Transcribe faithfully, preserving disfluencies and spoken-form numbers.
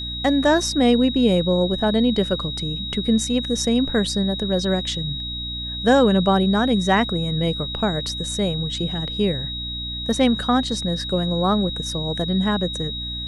And thus may we be able, without any difficulty, to conceive the same person at the resurrection, though in a body not exactly in make or parts the same which he had here, the same consciousness going along with the soul that inhabits it,